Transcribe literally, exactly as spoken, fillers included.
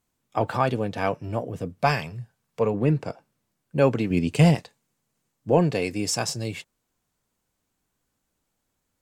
Al-Qaeda went out not with a bang, but a whimper. Nobody really cared. One day the assassination